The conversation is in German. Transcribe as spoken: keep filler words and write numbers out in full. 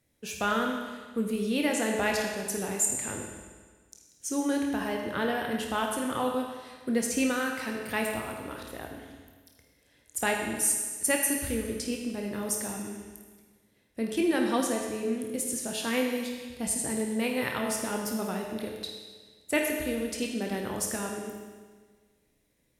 sparen und wie jeder seinen Beitrag dazu leisten kann. Somit behalten alle ein Sparziel im Auge und das Thema kann greifbarer gemacht werden. Zweitens, setze Prioritäten bei den Ausgaben. Wenn Kinder im Haushalt leben, ist es wahrscheinlich, dass es eine Menge Ausgaben zu verwalten gibt. Setze Prioritäten bei deinen Ausgaben.